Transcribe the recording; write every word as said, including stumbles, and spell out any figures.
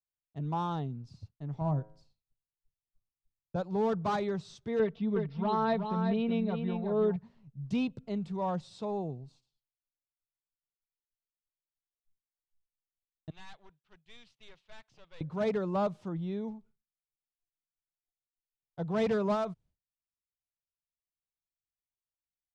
and minds and hearts. That, Lord, by your Spirit, you would drive the meaning of your word deep into our souls. And that would produce the effects of a greater love for you, a greater love